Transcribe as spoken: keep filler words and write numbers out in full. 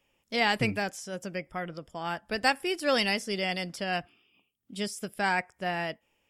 Yeah, I think that's that's a big part of the plot. But that feeds really nicely, Dan, into just the fact that